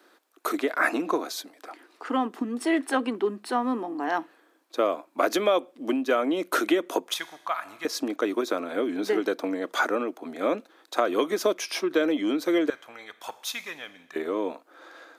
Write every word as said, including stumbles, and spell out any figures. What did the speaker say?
그게 아닌 것 같습니다. 그럼 본질적인 논점은 뭔가요? 자, 마지막 문장이 그게 법치국가 아니겠습니까? 이거잖아요. 윤석열 네. 대통령의 발언을 보면. 자, 여기서 추출되는 윤석열 대통령의 법치 개념인데요.